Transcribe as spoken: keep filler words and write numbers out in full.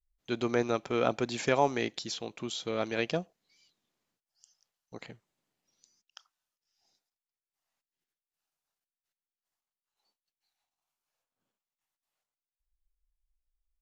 de domaines un peu, un peu différents, mais qui sont tous euh, américains? Ok.